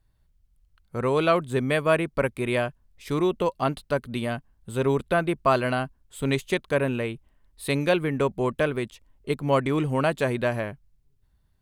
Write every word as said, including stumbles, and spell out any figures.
Rollout ਜ਼ਿੰਮੇਵਾਰੀ ਪ੍ਰਕਿਰਿਆ ਸ਼ੁਰੂ ਤੋਂ ਅੰਤ ਤੱਕ ਦੀਆਂ ਜ਼ਰੂਰਤਾਂ ਦੀ ਪਾਲਣਾ ਸੁਨਿਸ਼ਚਿਤ ਕਰਨ ਲਈ ਸਿੰਗਲ ਵਿੰਡੋ ਪੋਰਟਲ ਵਿੱਚ ਇੱਕ ਮਾਡਿਊਲ ਹੋਣਾ ਚਾਹੀਦਾ ਹੈ।